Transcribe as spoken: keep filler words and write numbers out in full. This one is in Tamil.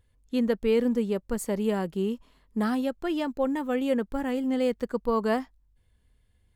இந்த பேருந்து எப்ப சரியாகி, நான் எப்ப என் பொண்ண வழியனுப்ப ரயில் நிலையத்துக்கு போக?